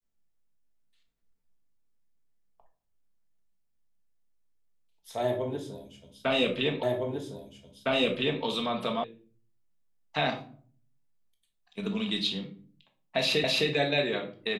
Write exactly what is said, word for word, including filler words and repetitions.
Sen yapabilirsin yani şu an. Ben yapayım. Sen yapabilirsin yani şu an. Ben yapayım. O zaman tamam. Heh. Ya da bunu geçeyim. Her şey, her şey derler ya. E,